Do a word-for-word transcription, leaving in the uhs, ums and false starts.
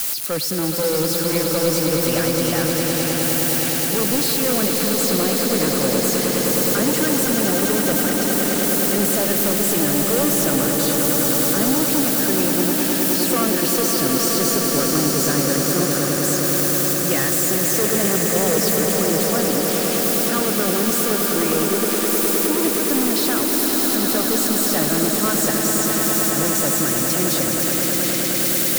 Personal goals, career goals, you get the idea. Well, this year when it comes to my career goals, I'm trying something a little different. Instead of focusing on goals so much, I'm looking at creating stronger systems to support my desired outcomes. Yes, I'm still going to have goals for twenty twenty. However, once they're created, I'm going to put them on the shelf and focus instead on the process. At least that's my intention.